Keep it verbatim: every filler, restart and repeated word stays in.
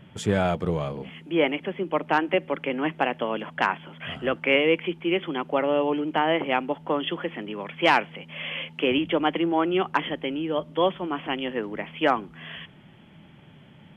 se ha aprobado. Bien, esto es importante porque no es para todos los casos. Ah. Lo que debe existir es un acuerdo de voluntades de ambos cónyuges en divorciarse, que dicho matrimonio haya tenido dos o más años de duración.